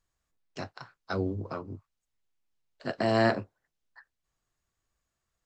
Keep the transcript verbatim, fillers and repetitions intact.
لأ، أو أو آآ